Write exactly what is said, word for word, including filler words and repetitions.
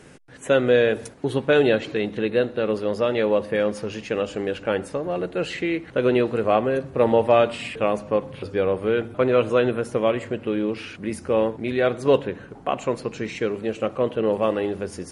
Chcemy uzupełniać te inteligentne rozwiązania ułatwiające życie naszym mieszkańcom, ale też i tego nie ukrywamy, promować transport zbiorowy, ponieważ zainwestowaliśmy tu już blisko miliard złotych, patrząc oczywiście również na kontynuowane inwestycje.